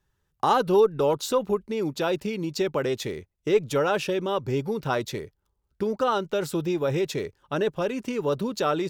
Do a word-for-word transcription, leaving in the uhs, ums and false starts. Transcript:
આ ધોધ દોઢસો ફૂટની ઊંચાઈથી નીચે પડે છે, એક જળાશયમાં ભેગું થાય છે, ટૂંકા અંતર સુધી વહે છે અને ફરીથી વધુ ચાલીસ